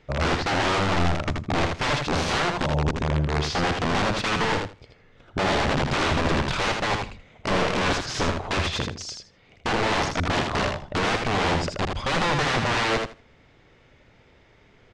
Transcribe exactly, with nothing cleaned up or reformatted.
Uh, my first example with the members sat around the table. We had to dive into the topic and ask some questions. It was a good call, and I realized a part of our life